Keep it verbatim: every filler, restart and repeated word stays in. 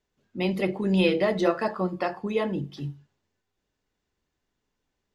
Mentre Kunieda gioca con Takuya Miki.